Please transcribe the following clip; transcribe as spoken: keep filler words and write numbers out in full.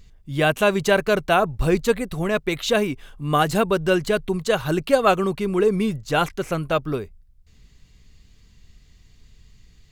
याचा विचार करता भयचकित होण्यापेक्षाही माझ्याबद्दलच्या तुमच्या हलक्या वागणुकीमुळे मी जास्त संतापलोय.